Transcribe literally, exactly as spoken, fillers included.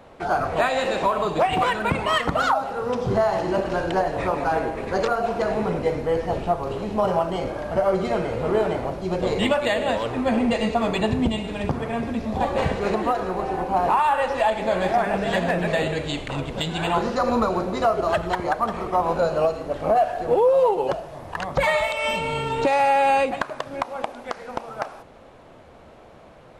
Yeah, yes, it's horrible. Wait, wait, wait, wait! The room she had, she left it like that, so tired. Like a young woman who didn't breast have trouble. She's more than one name, but her original name, her real name was Eva Day. Eva Day, no, even him that in some of it doesn't mean anything when it's like that. She was employed in the works of the time. Ah, that's it, I can tell you. You keep you keep changing it all. This young woman was without the ordinary. I found her problem in the logic that perhaps she was. Ooh! Change! Change!